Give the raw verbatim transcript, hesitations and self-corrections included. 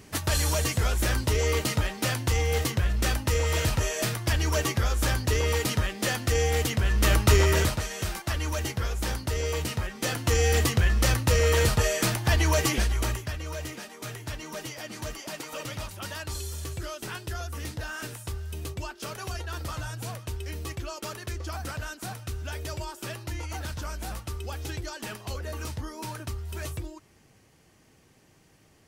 Anyway the girls them day, the men them day, the men them day. Anyway the girls them day, the men them day, the men them day. Anyway the girls them day, the men them day, the men them day. Anyway the anyway the anyway the anyway the anyway the anyway the anyway the so then girls and girls in dance. Watch how the wine and balance in the club or the beach or dance. Like they was send me in a trance. Watch the girl them how they look rude, face smooth.